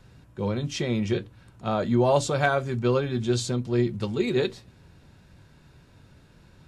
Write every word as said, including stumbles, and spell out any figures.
Go in and change it. Uh, you also have the ability to just simply delete it